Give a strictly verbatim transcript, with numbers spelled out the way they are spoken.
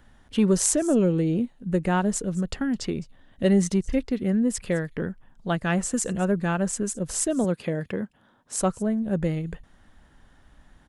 She was similarly the goddess of maternity, and is depicted in this character, like Isis and other goddesses of similar character, suckling a babe.